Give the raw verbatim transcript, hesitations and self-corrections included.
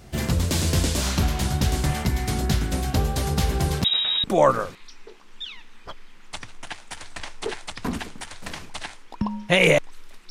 Border. Hey.